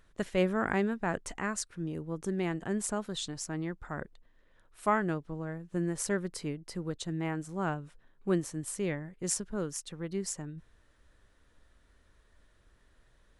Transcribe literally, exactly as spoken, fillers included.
The favor I am about to ask from you will demand unselfishness on your part, far nobler than the servitude to which a man's love, when sincere, is supposed to reduce him.